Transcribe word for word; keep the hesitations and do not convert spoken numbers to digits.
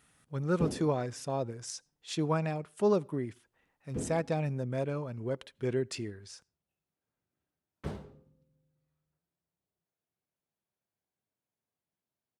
When Little Two Eyes saw this, she went out full of grief and sat down in the meadow and wept bitter tears.